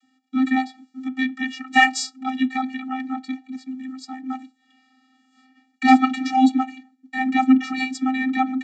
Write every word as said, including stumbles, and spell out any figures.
look at the big picture. That's what you come here, right? Not to listen to me recite money. Government controls money, and government creates money, and government